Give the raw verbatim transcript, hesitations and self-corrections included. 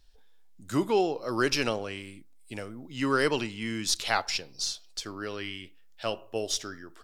Google originally, you know, you were able to use captions to really help bolster your